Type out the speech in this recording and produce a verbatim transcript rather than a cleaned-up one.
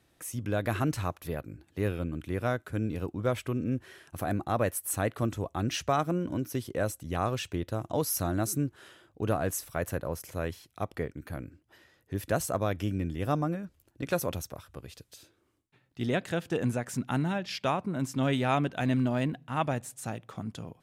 flexibler gehandhabt werden. Lehrerinnen und Lehrer können ihre Überstunden auf einem Arbeitszeitkonto ansparen und sich erst Jahre später auszahlen lassen oder als Freizeitausgleich abgelten können. Hilft das aber gegen den Lehrermangel? Niklas Ottersbach berichtet. Die Lehrkräfte in Sachsen-Anhalt starten ins neue Jahr mit einem neuen Arbeitszeitkonto.